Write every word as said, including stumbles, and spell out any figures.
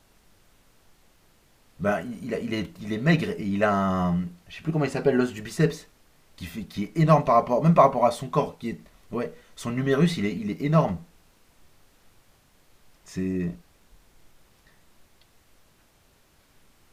Ben, il, a- il est, il est maigre et il a un. Je sais plus comment il s'appelle, l'os du biceps. Qui, fait, qui est énorme par rapport. Même par rapport à son corps. Qui est, ouais, son numérus, il est, il est énorme. C'est.